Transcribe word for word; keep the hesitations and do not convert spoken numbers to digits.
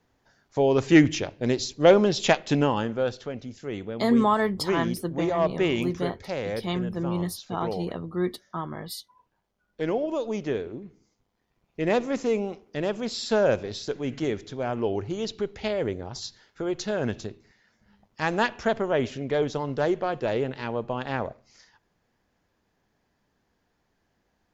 for the future. And it's Romans chapter nine, verse twenty-three. When in we modern times, read, the we are being prepared became in the municipality of Groot Amers. In all that we do, in everything, in every service that we give to our Lord, he is preparing us for eternity. And that preparation goes on day by day and hour by hour.